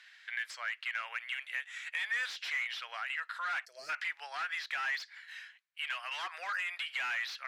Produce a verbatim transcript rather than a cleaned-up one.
And it's like, you know, and you and it has changed a lot. You're correct. A lot of people, a lot of these guys, you know, a lot more indie guys